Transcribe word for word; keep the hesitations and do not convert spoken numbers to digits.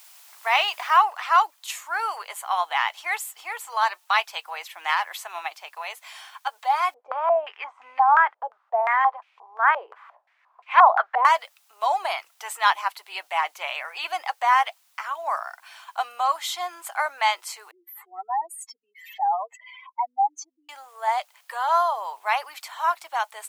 Right? How how true is all that? Here's here's a lot of my takeaways from that, or some of my takeaways. A bad day is not a bad life. Hell, a bad moment does not have to be a bad day, or even a bad hour. Emotions are meant to inform us, to be felt, and then to be let go, right? We've talked about this